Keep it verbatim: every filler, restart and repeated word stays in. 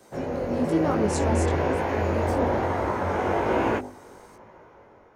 Do not mistrust her.